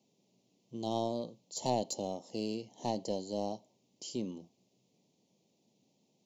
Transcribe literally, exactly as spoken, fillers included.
Now that he had the team